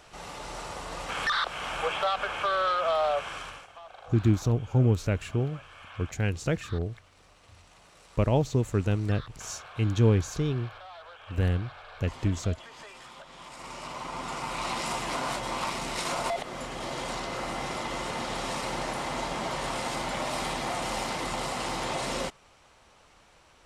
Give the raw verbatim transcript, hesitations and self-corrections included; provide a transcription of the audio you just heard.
We're stopping for uh, who do so homosexual or transsexual, but also for them that enjoy seeing them that do such.